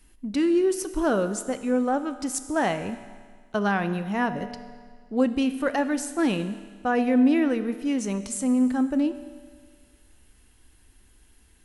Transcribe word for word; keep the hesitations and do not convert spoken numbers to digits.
Do you suppose that your love of display, allowing you have it, would be forever slain by your merely refusing to sing in company?